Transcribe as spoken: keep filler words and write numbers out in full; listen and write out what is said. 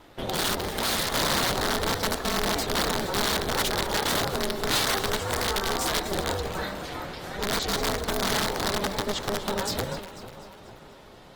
প্রকাশ করে ফেলেছে।